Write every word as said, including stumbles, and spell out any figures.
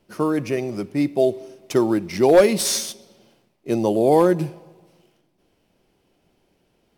encouraging the people to rejoice in the Lord.